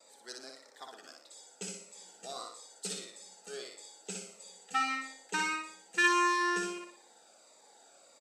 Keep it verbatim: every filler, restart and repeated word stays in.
Rhythmic accompaniment. One, two, three.